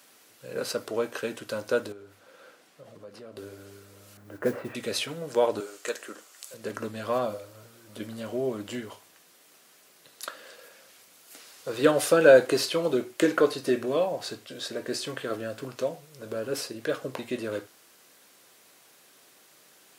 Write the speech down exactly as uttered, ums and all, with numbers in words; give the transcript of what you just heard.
Et là, ça pourrait créer tout un tas de, on va dire, de, de classifications, voire de calculs, d'agglomérats de minéraux durs. Vient enfin la question de quelle quantité boire. C'est, c'est la question qui revient tout le temps. Et ben là, c'est hyper compliqué d'y répondre.